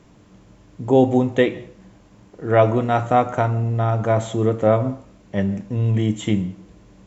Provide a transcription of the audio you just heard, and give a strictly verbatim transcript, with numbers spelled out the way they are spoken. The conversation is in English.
Goh Boon Teck Ragunathar Kanagasuntheram and Ng Li Chin